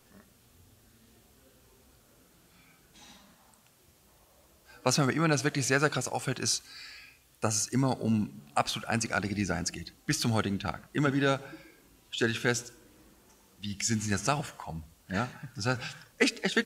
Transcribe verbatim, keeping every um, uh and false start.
Was mir bei Imanas wirklich sehr, sehr krass auffällt, ist, dass es immer um absolut einzigartige Designs geht, bis zum heutigen Tag. Immer wieder stelle ich fest, wie sind Sie jetzt darauf gekommen? Ja? Das heißt, echt, echt wirklich